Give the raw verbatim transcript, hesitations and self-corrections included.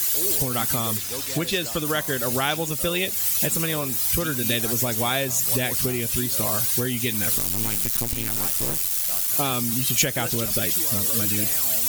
corner dot com, which is, for the record, a Rivals affiliate. I had somebody on Twitter today that was like, why is Dak tweeting a three-star? Where are you getting that from? I'm like, the company I work for. Um, you should check out the website, my dude.